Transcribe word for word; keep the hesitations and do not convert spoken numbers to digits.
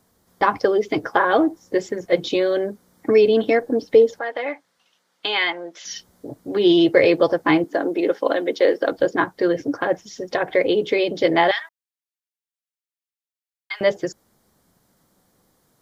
Noctilucent Clouds. This is a June reading here from Space Weather. And we were able to find some beautiful images of those noctilucent clouds. This is Doctor Adrian Janetta. And this is